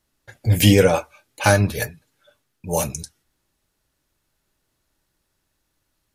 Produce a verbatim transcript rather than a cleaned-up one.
Veerapandiyan won.